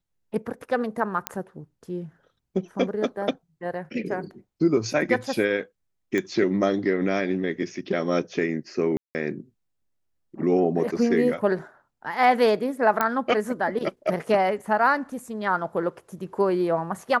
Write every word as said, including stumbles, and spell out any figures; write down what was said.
e praticamente ammazza tutti. Fa morire da ridere. Cioè, Tu lo sai ti che piace? c'è che c'è un manga e un anime che si chiama Chainsaw Man, l'uomo E quindi motosega. col... Eh, vedi, l'avranno preso da lì, perché sarà antisignano quello che ti dico io, ma si chiama